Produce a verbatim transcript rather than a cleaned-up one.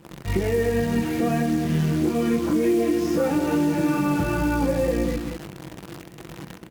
Can't find what we